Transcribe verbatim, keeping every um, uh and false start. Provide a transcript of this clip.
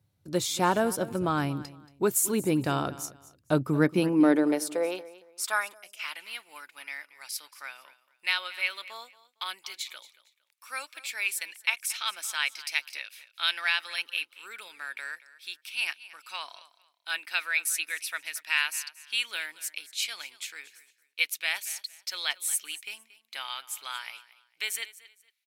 The Shadows of the Mind with Sleeping Dogs, a gripping murder mystery starring Academy Award winner Russell Crowe. Now available on digital. Crowe portrays an ex-homicide detective unraveling a brutal murder he can't recall. Uncovering secrets from his past, he learns a chilling truth. It's best to let sleeping dogs lie. Visit